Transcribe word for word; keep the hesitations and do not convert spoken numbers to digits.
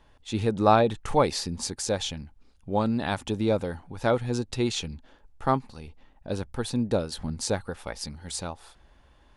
She had lied twice in succession, one after the other, without hesitation, promptly, as a person does when sacrificing herself.